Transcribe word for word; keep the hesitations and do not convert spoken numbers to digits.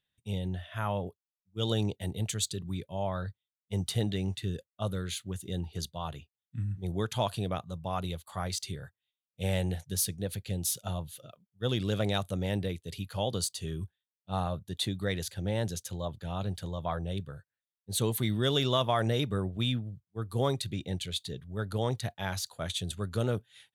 in how willing and interested we are in tending to others within his body. Mm-hmm. I mean, we're talking about the body of Christ here and the significance of uh, really living out the mandate that he called us to. Uh, the two greatest commands is to love God and to love our neighbor. And so if we really love our neighbor, we, we're going to be interested. We're going to ask questions. We're going to